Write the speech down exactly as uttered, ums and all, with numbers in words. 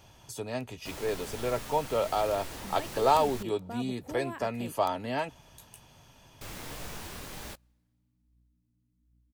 Adesso neanche ci credo, se le racconto a, a Claudio di trenta anni fa, neanche